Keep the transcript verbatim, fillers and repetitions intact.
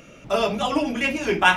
เออมึงเอาลูกมึงไปเรียกที่อื่นปะ